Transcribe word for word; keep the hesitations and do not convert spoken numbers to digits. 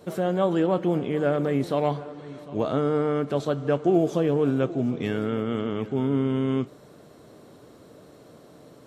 فنظرة إلى ميسرة وأن تصدقوا خير لكم إن كنتم